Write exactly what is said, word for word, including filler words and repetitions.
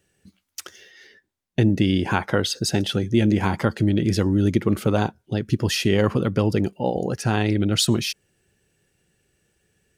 indie hackers, essentially. The indie hacker community is a really good one for that. Like, people share what they're building all the time, and there's so much